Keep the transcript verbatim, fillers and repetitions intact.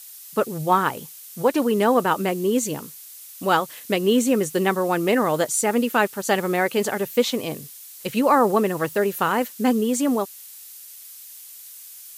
But why? What do we know about magnesium? Well, magnesium is the number one mineral that seventy-five percent of Americans are deficient in. If you are a woman over thirty-five, magnesium will